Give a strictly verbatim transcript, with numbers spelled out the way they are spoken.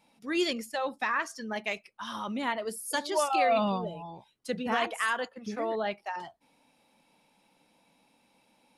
breathing so fast. And like, I, oh man, it was such a Whoa. scary feeling to be That's like out of control scary. like that.